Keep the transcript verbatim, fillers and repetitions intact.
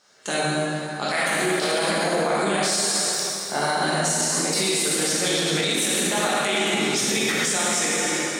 Dan kätte tüütavale kogu aeg üles, sest kui neid süüdistatakse selles, et me lihtsalt ei taha, et teised inimesed rikkaks saaksid,